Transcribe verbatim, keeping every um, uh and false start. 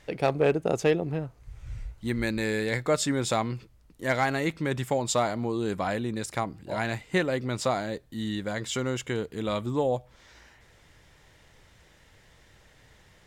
kampe er det, der er tale om her? Jamen, øh, jeg kan godt sige med det samme. Jeg regner ikke med, at de får en sejr mod øh, Vejle i næste kamp. Jeg regner heller ikke med en sejr i hverken Sønderjyske eller Hvidovre.